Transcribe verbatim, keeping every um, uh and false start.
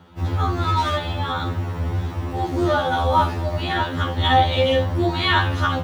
ทำอะไรอ่ะกูเบื่อแล้วอ่ะกูไม่อยากทำอะไรเองกูไม่อยากทำ